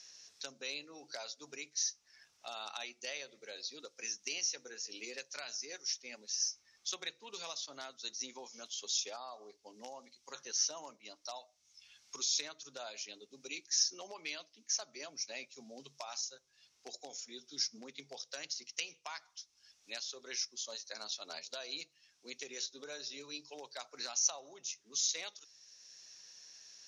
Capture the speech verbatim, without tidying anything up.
Também no caso do BRICS, a, a ideia do Brasil, da presidência brasileira, é trazer os temas, sobretudo relacionados a desenvolvimento social, econômico e proteção ambiental, para o centro da agenda do BRICS, no momento em que sabemos, né, em que o mundo passa por conflitos muito importantes e que tem impacto, né, sobre as discussões internacionais. Daí o interesse do Brasil em colocar, por exemplo, a saúde no centro